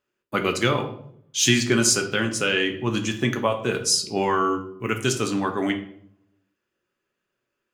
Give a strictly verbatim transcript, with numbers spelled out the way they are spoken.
Like, let's go. She's gonna sit there and say, "Well, did you think about this?" Or, "What if this doesn't work?" Or we